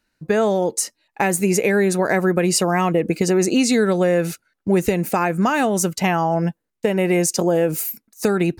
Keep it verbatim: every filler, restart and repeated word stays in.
built as these areas where everybody's surrounded, because it was easier to live within five miles of town than it is to live thirty